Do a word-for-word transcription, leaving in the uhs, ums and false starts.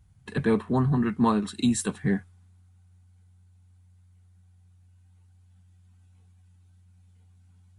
About one hundred miles east of here.